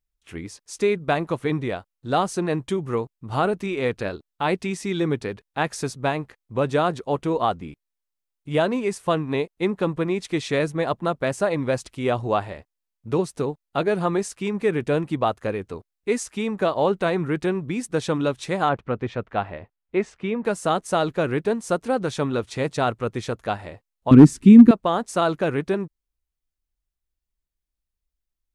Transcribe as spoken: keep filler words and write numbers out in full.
State Bank of India, Larsen and Toubro, Bharti Airtel, I T C Limited, Axis Bank, Bajaj Auto आदि। यानी इस fund ने इन companies के shares में अपना पैसा इन्वेस्ट किया हुआ है। दोस्तों, अगर हम इस स्कीम के रिटर्न की बात करें तो इस स्कीम का ऑल टाइम रिटर्न बीस दशमलव छह आठ प्रतिशत का है। इस स्कीम का सात साल का रिटर्न सत्रह दशमलव छह चार प्रतिशत का है और इस स्कीम का पाँच साल का रिटर्न